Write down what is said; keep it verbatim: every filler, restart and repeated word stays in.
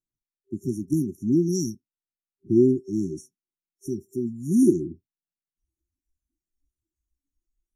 Because again, if you're not, who is? So for you,